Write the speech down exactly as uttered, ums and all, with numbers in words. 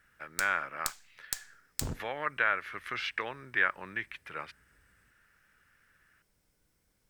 nära. Var därför förståndiga och nyktra